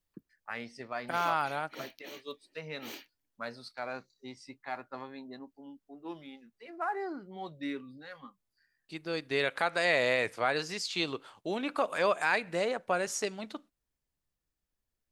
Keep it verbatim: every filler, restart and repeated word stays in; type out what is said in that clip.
Aí você vai, Caraca. vai ter nos outros terrenos. Mas os cara, esse cara tava vendendo como um condomínio. Tem vários modelos, né, mano? Que doideira. Cada é, é vários estilos. O único, eu, a ideia parece ser muito